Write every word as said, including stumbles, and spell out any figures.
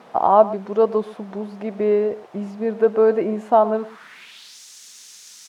Abi burada su buz gibi. İzmir'de böyle insanların